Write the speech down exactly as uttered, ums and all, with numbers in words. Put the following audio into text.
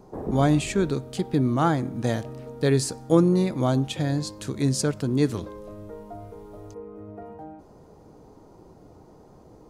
One should keep in mind that there is only one chance to insert the needle.